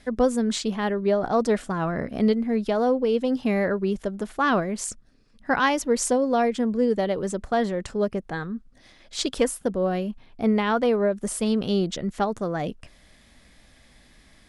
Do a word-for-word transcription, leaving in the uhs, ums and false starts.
her bosom she had a real elderflower, and in her yellow waving hair a wreath of the flowers. Her eyes were so large and blue that it was a pleasure to look at them. She kissed the boy, and now they were of the same age and felt alike.